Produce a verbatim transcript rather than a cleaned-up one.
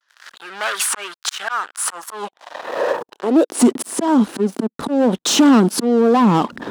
You may say chance, as if, and it's itself is the poor chance all out.